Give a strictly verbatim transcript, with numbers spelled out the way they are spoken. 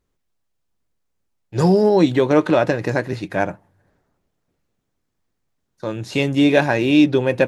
No, y yo creo que lo va a tener que sacrificar. Son cien gigas ahí, tú meter